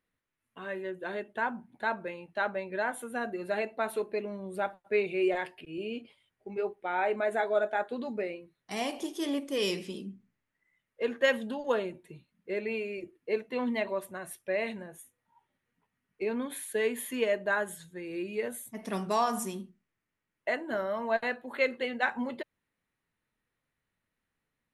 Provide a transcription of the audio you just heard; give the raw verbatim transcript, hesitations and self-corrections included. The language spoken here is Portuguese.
Ai, a gente tá, tá bem, tá bem, graças a Deus. A gente passou por uns aperreios aqui com meu pai, mas agora tá tudo bem. É, o que que ele teve? Ele teve doente. Ele, ele tem uns negócios nas pernas. Eu não sei se é das veias. É trombose? É não, é porque ele tem da- muita